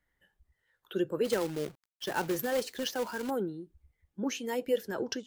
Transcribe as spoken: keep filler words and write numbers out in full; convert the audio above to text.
który powiedział mu, że aby znaleźć kryształ harmonii, musi najpierw nauczyć